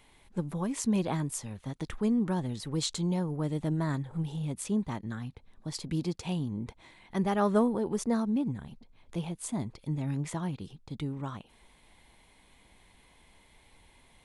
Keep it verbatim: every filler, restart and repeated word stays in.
The voice made answer that the twin brothers wished to know whether the man whom he had seen that night was to be detained, and that although it was now midnight, they had sent in their anxiety to do right.